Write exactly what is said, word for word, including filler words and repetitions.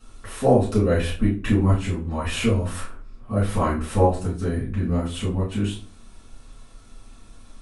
fault that I speak too much of myself. I find fault that they do not so much as